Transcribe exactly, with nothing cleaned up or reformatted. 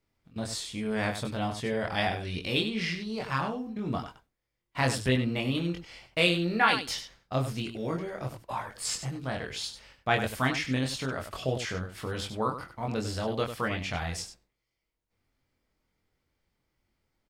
Unless you have something else here. I have the Eiji Aonuma. Has been named a Knight of the Order of Arts and Letters by the French Minister of Culture for his work on the Zelda franchise.